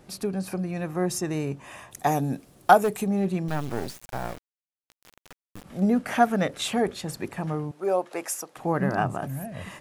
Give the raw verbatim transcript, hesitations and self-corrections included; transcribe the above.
students from the university and other community members. Uh, New Covenant Church has become a real big supporter mm-hmm. of us. Right.